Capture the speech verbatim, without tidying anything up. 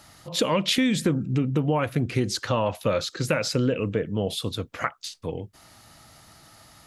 So I'll choose the, the, the wife and kids car first, because that's a little bit more sort of practical.